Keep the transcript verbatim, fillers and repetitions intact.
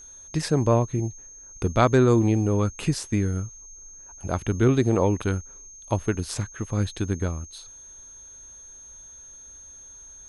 Disembarking, the Babylonian Noah kissed the earth, and after building an altar, offered a sacrifice to the gods.